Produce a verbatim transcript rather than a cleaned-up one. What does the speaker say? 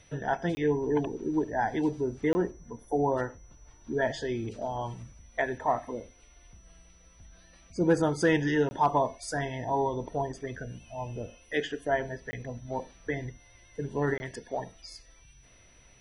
I think it, it, it would uh, it would reveal it before you actually um, add a card flip. So basically, I'm saying it'll pop up saying, "Oh, the points being con um, the extra fragments being convert been converted into points."